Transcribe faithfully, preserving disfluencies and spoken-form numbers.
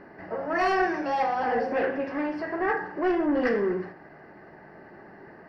Windmill. Understand with your tiny circle mouth? Windmill.